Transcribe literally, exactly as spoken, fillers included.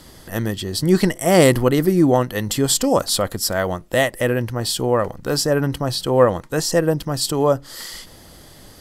images. And you can add whatever you want into your store. So I could say I want that added into my store, I want this added into my store, I want this added into my store.